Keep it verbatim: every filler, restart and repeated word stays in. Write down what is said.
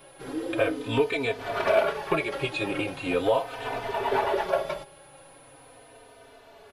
uh, looking at uh, putting a picture into your loft.